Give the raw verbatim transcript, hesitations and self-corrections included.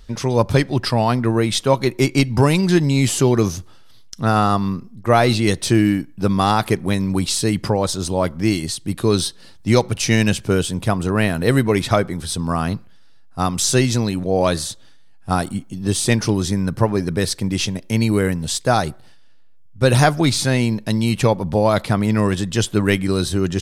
Central, are people trying to restock? It, it, it brings a new sort of um, grazier to the market when we see prices like this, because the opportunist person comes around. Everybody's hoping for some rain. Um, seasonally wise, uh, the Central is in the probably the best condition anywhere in the state. But have we seen a new type of buyer come in, or is it just the regulars who are just